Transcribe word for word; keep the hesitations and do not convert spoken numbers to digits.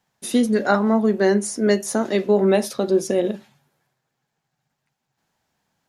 Fils de Armand Rubens, médecin et bourgmestre de Zele.